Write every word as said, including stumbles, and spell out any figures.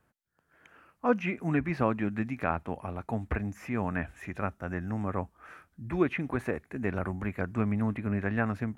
Oggi un episodio dedicato alla comprensione. Si tratta del numero duecentocinquantasette della rubrica due minuti con italiano semplice